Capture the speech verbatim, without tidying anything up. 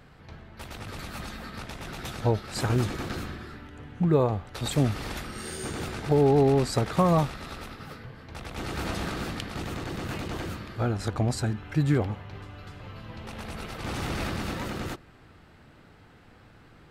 Oh, sérieux. Oula, attention. Oh, ça craint là. Voilà, ça commence à être plus dur.